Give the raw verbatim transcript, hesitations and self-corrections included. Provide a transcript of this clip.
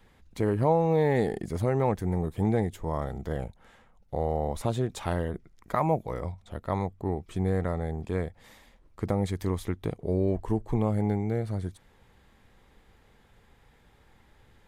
제가 형의 이제 설명을 듣는 걸 굉장히 좋아하는데 어, 사실 잘 까먹어요. 잘 까먹고 비네라는 게 그 당시에 들었을 때 오 그렇구나 했는데 사실